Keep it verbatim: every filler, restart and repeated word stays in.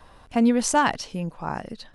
"Can you recite?" he inquired.